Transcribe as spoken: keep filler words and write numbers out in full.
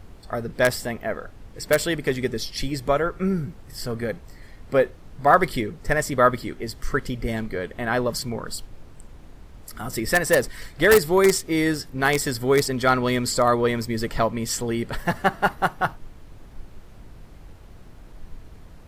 are the best thing ever. Especially because you get this cheese butter. Mmm, it's so good. But barbecue, Tennessee barbecue, is pretty damn good. And I love s'mores. Uh, let's see. Senna says, Gary's voice is nice. His voice and John Williams, Star Williams music helped me sleep.